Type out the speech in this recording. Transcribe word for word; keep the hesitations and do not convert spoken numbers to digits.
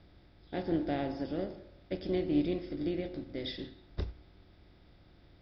غتنطع الزراد أكن ad ilin fell-i d iqeddacen.